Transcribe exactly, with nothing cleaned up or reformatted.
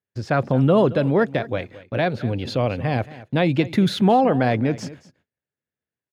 The South Pole, no, it doesn't work that way. What happens when you saw it in half? Now you get two smaller magnets